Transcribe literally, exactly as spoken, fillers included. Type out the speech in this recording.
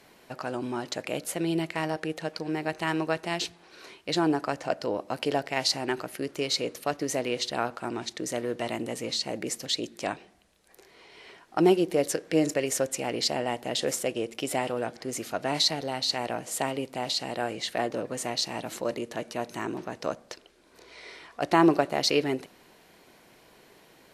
alkalommal csak egy személynek állapítható meg a támogatás, és annak adható, aki lakásának a fűtését fatüzelésre alkalmas tüzelőberendezéssel biztosítja. A megítélt pénzbeli szociális ellátás összegét kizárólag tűzifa vásárlására, szállítására és feldolgozására fordíthatja a támogatott. A támogatás évente